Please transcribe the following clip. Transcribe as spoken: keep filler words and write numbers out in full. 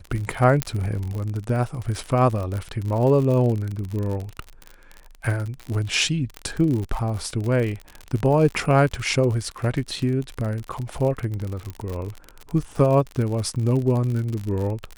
been kind to him when the death of his father left him all alone in the world. And when she, too, passed away, the boy tried to show his gratitude by comforting the little girl, who thought there was no one in the world